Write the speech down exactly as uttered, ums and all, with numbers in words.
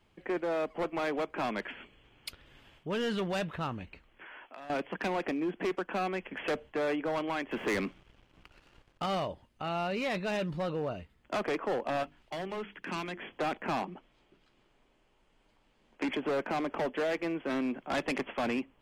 I could uh, plug my webcomics. What is a webcomic? Uh, it's kind of like a newspaper comic, except uh, you go online to see them. Oh, uh, yeah, go ahead and plug away. Okay, cool. Uh, almost comics dot com. Features a comic called Dragons, and I think it's funny.